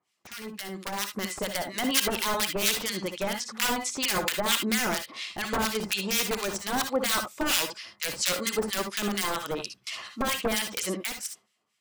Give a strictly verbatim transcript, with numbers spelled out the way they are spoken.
Attorney Ben Brafman said that many of the allegations against Weinstein are without merit, and while his behavior was not without fault, there certainly was no criminality. My guest is an ex